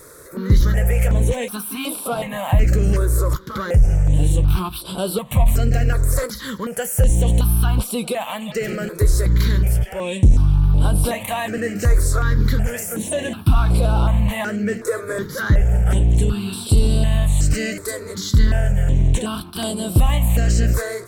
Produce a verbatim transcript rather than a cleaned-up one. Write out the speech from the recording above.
Und ich meine, Weg kann man so exzessiv eine Alkoholsucht bei. Also Props, also Props an deinen Akzent. Und das ist doch das Einzige, an dem man dich erkennt, Boy. Ans Leckreim in den Text schreiben, können höchstens Philipp Parker annähern mit der Metall. Und du hier stirbst, steht in den Sternen. Doch deine Weinflasche fällt